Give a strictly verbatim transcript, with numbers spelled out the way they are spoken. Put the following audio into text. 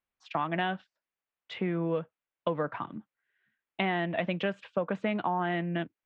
strong enough to overcome. And I think just focusing on